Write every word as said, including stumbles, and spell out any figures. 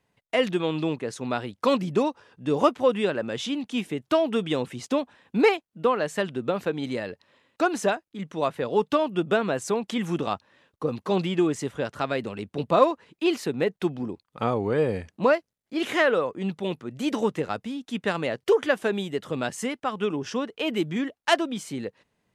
Elle demande donc à son mari Candido de reproduire la machine qui fait tant de bien au fiston, mais dans la salle de bain familiale. Comme ça, il pourra faire autant de bains maçons qu'il voudra. Comme Candido et ses frères travaillent dans les pompes à eau, ils se mettent au boulot. Ah ouais. Ouais. Il crée alors une pompe d'hydrothérapie qui permet à toute la famille d'être massée par de l'eau chaude et des bulles à domicile.